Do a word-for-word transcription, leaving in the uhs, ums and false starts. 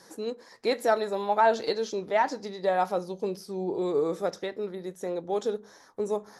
geht es ja um diese moralisch-ethischen Werte, die die da versuchen zu äh, vertreten, wie die zehn Gebote und so.